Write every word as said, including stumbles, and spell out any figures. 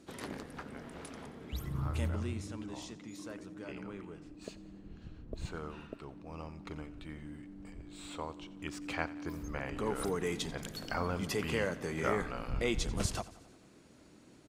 I can't believe some of the shit these psychs have gotten away with. So the one I'm gonna do is such is Captain Mayor. Go for it, Agent. You take care out there, you hear? Agent, let's talk.